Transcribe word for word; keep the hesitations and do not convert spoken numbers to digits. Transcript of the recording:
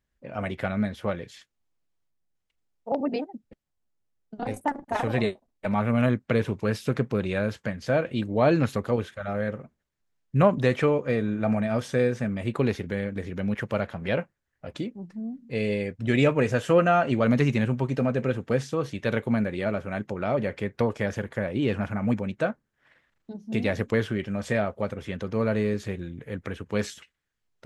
eh, americanos mensuales. Oh, muy bien. No es Eh, tan Eso sería caro. más o menos el presupuesto que podrías pensar. Igual nos toca buscar a ver. No, de hecho, el- la moneda a ustedes en México les sirve, les sirve mucho para cambiar aquí. Ujú. Eh, yo iría por esa zona. Igualmente, si tienes un poquito más de presupuesto, sí te recomendaría la zona del Poblado, ya que todo queda cerca de ahí. Es una zona muy bonita, que ya Ujú. se puede subir, no sé, a cuatrocientos dólares el, el presupuesto.